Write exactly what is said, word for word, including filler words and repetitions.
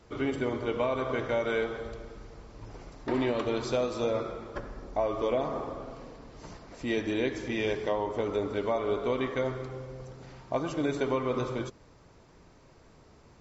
Prinși de o întrebare pe care unii o adresează altora, fie direct, fie ca un fel de întrebare retorică, atunci când este vorba despre